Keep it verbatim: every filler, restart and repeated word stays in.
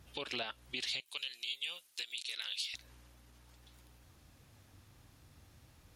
por la Virgen con el Niño de Miguel Ángel.